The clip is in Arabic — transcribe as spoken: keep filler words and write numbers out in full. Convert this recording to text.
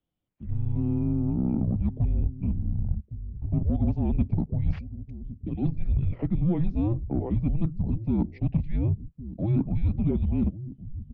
وليكن البرمجة مثلا عندك تبقى كويسة. يعني قصدي الحاجة اللي هو عايزها أو عايزها منك تبقى أنت شاطر فيها، هو هو يقدر يعلمها لك.